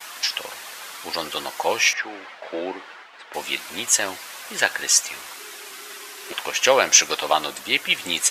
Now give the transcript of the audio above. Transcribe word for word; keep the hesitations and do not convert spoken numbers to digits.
Czy to urządzono kościół, chór, spowiednicę i zakrystię. Pod kościołem przygotowano dwie piwnice